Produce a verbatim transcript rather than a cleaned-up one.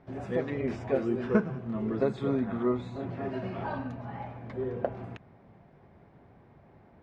It's maybe disgusting. Numbers. That's really gross.